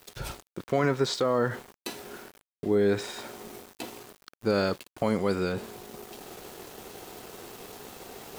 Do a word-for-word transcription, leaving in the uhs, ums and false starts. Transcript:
the point of the star with the point where the